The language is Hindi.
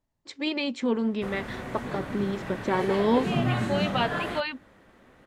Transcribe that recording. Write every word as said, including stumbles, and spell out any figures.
कुछ भी नहीं छोड़ूंगी मैं। पक्का प्लीज बचा लो। अरे अरे कोई बात नहीं, कोई